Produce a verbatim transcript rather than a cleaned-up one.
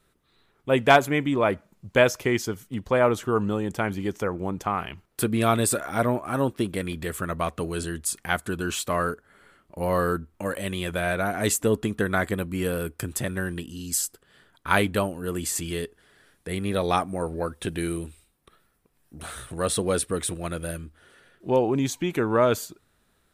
Like, that's maybe, like, best case if you play out his career a million times, he gets there one time. To be honest, I don't I don't think any different about the Wizards after their start or or any of that. I, I still think they're not going to be a contender in the East. I don't really see it. They need a lot more work to do. Russell Westbrook's one of them. Well, when you speak of Russ,